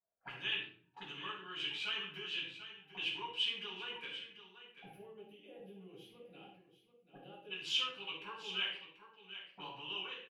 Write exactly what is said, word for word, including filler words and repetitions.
And then, to the murderer's excited vision, his rope seemed to lengthen, and form at the edge into a slip knot, a knot that encircled a purple neck, while below it,